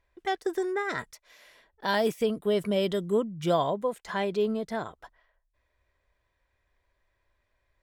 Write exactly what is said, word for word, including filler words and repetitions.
Better than that. I think we've made a good job of tidying it up.